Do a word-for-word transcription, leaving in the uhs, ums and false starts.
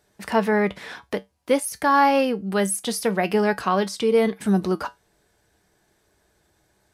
I've covered, but this guy was just a regular college student from a blue collar